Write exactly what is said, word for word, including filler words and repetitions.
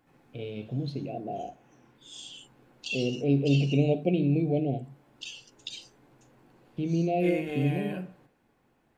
Eh, ¿cómo se llama? El, el, el que tiene un opening muy bueno. Kimi no, Kimi Eh, no.